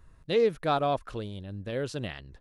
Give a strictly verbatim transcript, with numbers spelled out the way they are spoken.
They've got off clean, and there's an end.